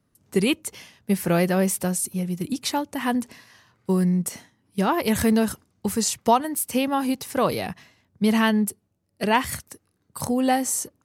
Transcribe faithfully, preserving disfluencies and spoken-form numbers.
dritt. Wir freuen uns, dass ihr wieder eingeschaltet habt. Und ja, ihr könnt euch auf ein spannendes Thema heute freuen. Wir haben recht cooles